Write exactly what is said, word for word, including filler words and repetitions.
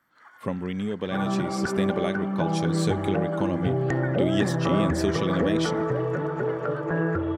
From renewable energy, sustainable agriculture, circular economy to E S G and social innovation.